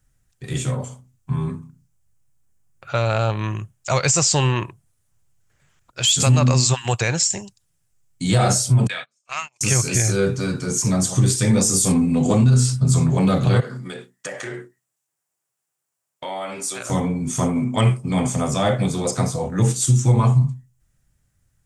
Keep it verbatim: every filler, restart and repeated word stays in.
Ich auch. Hm. Ähm, aber ist das so ein Das ist Standard, also so ein, ein modernes Ding? ja, es ist modern. Ah, okay, Das ist, okay. äh, das ist ein ganz cooles Ding. Das ist so ein rundes, so ein runder Aha. Grill mit Deckel. Und so Ja. von, von unten und von der Seite und sowas kannst du auch Luftzufuhr machen.